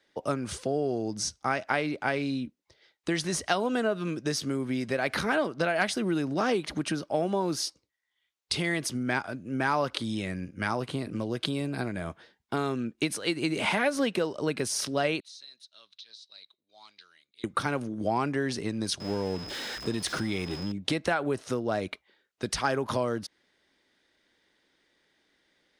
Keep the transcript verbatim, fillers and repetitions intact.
unfolds, I, I, I, there's this element of this movie that I kind of, that I actually really liked, which was almost Terrence Ma- Malikian, Malikian, Malikian, I don't know. Um, it's, it, it has like a, like a slight sense of just like wandering. It kind of wanders in this world that it's created. And you get that with the, like the title cards.